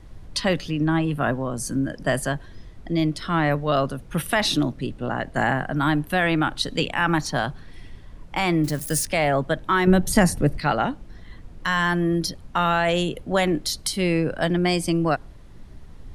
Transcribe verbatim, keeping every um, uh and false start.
totally naive I was, and that there's a an entire world of professional people out there, and I'm very much at the amateur end of the scale, but I'm obsessed with colour. And I went to an amazing work